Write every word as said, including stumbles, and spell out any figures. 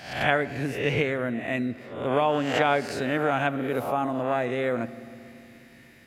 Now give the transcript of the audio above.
characters there and, and the rolling jokes and everyone having a bit of fun on the way there, and a